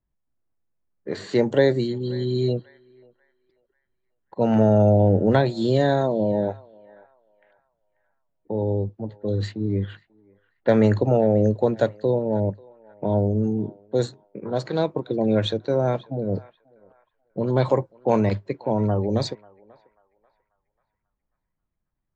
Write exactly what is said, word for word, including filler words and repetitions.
Eh, Siempre vi como una guía o, o ¿cómo te puedo decir? También como un contacto a un, pues más que nada porque la universidad te da como un mejor conecte con algunas.